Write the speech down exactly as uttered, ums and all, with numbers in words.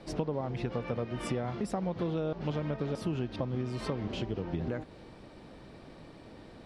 Spodobała mi się ta tradycja i samo to, że możemy też służyć Panu Jezusowi przy grobie.